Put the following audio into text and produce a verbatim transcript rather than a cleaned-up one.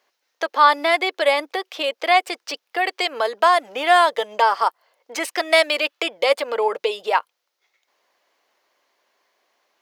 तफानै दे परैंत्त खेतरै च चिक्कड़ ते मलबा निरा गंदा हा, जिस कन्नै मेरे ढिड्डै च मरोड़ पेई गेआ।